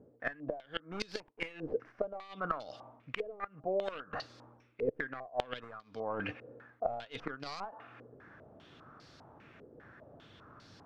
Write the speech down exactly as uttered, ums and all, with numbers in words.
and uh, her music is phenomenal. Get on board if you're not already on board. Uh, if you're not,